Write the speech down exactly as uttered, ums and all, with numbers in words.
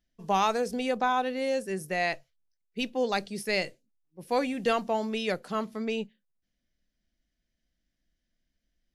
What bothers me about it is, is that people, like you said, before you dump on me or come for me,